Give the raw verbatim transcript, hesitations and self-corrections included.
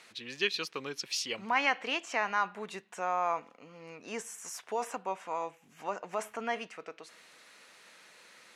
Везде все становится всем. Моя третья, она будет э, из способов э, восстановить вот эту